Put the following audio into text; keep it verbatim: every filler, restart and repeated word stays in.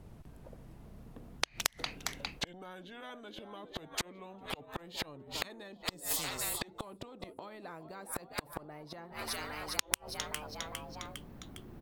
The Nigerian National Petroleum Corporation (N N P C) dey control di oil and gas sector for Naija.